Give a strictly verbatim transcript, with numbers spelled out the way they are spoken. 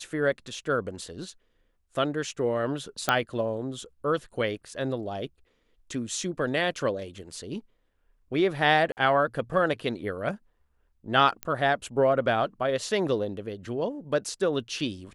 atmospheric disturbances, thunderstorms, cyclones, earthquakes, and the like, to supernatural agency, we have had our Copernican era, not perhaps brought about by a single individual, but still achieved